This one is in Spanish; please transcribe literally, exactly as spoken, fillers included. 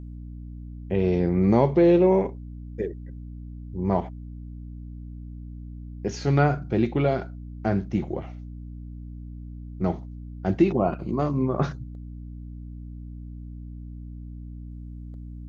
Eh, no, pero eh, no. Es una película antigua. No. Antigua. No, no.